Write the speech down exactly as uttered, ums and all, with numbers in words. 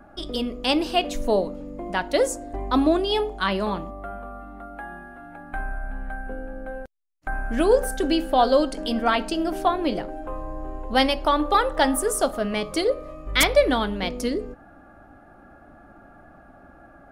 in N H four, that is ammonium ion. Rules to be followed in writing a formula. When a compound consists of a metal and a non-metal,